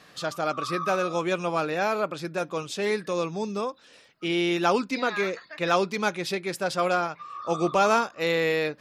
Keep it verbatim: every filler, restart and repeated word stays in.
O sea, hasta la presidenta del gobierno balear, la presidenta del Consell, todo el mundo. Y la última, que, que la última que sé que estás ahora ocupada, eh,